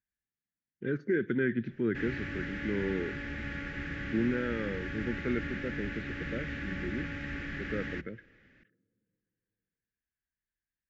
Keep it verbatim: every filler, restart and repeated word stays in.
Es que depende de qué tipo de queso. Por ejemplo, una, un cóctel de fruta con queso cottage y yogur, no te va a tantear.